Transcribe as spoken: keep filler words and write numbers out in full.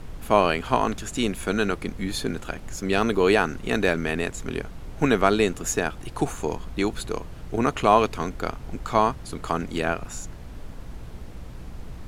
erfaring har Ann-Kristin funnet noen usunne trekk som gjerne går igjen i en del menighetsmiljø. Hun er veldig interessert i hvorfor de oppstår, og hun har klare tanker om hva som kan gjøres.